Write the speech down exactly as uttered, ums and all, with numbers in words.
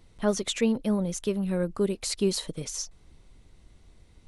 Helle's extreme illness giving her a good excuse for this.